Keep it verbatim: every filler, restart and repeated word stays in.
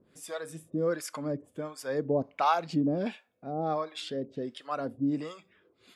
Senhoras e senhores, como é que estamos aí? Boa tarde, né? Ah, olha o chat aí, que maravilha, hein?